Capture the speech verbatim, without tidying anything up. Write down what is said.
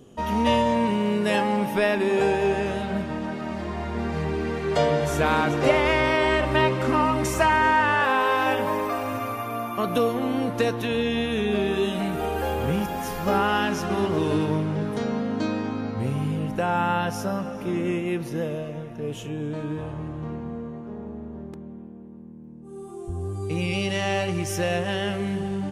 Minden felől száz gyermek hangszár a dombtetőn. Mit vársz, bolond? Miért állsz a képzelt esőn? Én elhiszem,